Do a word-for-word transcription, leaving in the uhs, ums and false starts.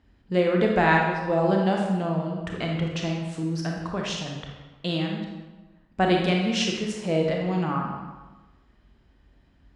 Larry the Bat was well enough known to entertain fools unquestioned, and, but again he shook his head and went on.